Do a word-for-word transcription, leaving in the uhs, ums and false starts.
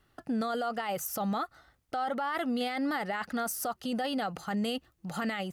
नलगाएसम्म तरबार म्यानमा राख्न सकिँदैन भन्ने भनाइ